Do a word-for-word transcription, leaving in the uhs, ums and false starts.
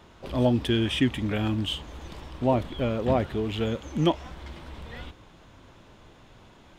along to shooting grounds like uh, like us, uh, not